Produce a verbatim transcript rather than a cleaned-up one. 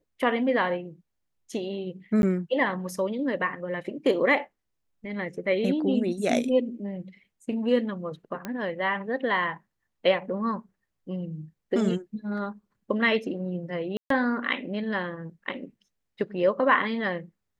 cho đến bây giờ thì chị ừ. nghĩ là một số những người bạn gọi là vĩnh cửu đấy, nên là chị thấy em cũng nghĩ vậy. Sinh viên, ừ, sinh viên là một quãng thời gian rất là đẹp đúng không? Ừ. Tự ừ. nhiên uh, hôm nay chị nhìn thấy uh, ảnh nên là ảnh chụp ký ức các bạn, nên là